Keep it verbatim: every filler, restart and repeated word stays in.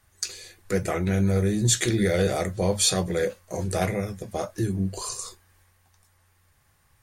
Bydd angen yr un sgiliau ar bob safle ond ar raddfa uwch.